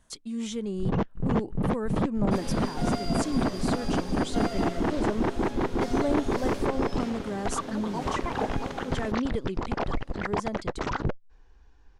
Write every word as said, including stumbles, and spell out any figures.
Eugenie, who for a few moments past had seemed to be searching for something in her bosom, at length let fall upon the grass a miniature, which I immediately picked up and presented to her.